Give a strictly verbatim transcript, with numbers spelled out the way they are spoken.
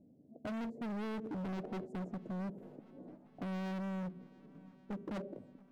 Anders gezegd, ik ben ook hoogst sensitief. Um, ik heb